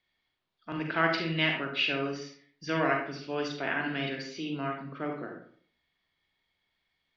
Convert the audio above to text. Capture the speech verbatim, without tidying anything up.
On the Cartoon Network shows, Zorak was voiced by animator C. Martin Croker.